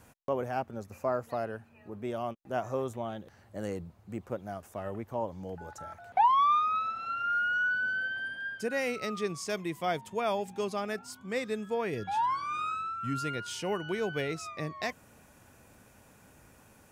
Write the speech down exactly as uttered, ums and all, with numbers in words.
What would happen is the firefighter would be on that hose line and they'd be putting out fire. We call it a mobile attack. Today, Engine seventy-five twelve goes on its maiden voyage, using its short wheelbase and